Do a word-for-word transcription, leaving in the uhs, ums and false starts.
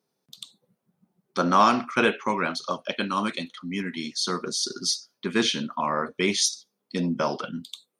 The non-credit programs of Economic and Community Services Division are based in Belden.